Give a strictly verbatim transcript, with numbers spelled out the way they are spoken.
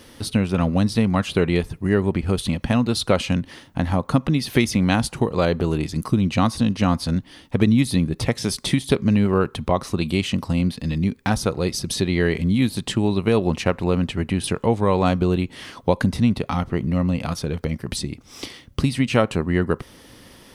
Listeners, that on Wednesday, March thirtieth, Reorg will be hosting a panel discussion on how companies facing mass tort liabilities, including Johnson and Johnson, have been using the Texas two-step maneuver to box litigation claims in a new asset-light subsidiary and use the tools available in Chapter eleven to reduce their overall liability while continuing to operate normally outside of bankruptcy. Please reach out to Reorg.